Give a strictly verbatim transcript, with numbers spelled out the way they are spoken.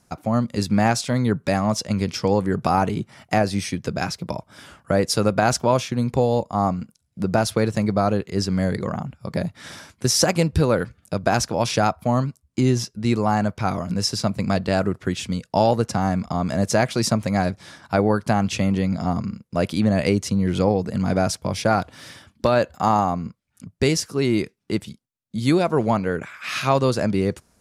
platform is mastering your balance and control of your body as you shoot the basketball, right? So the basketball shooting pole, um, the best way to think about it is a merry-go-round, okay? The second pillar of basketball shot form is the line of power, and this is something my dad would preach to me all the time, um, and it's actually something I've I worked on changing, um, like even at eighteen years old in my basketball shot. But um, basically, if you ever wondered how those N B A